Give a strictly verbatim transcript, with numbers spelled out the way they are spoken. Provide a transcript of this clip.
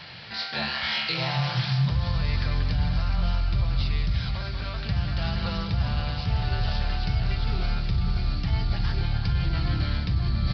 Ой, когда волок ночи, ой, проклята была.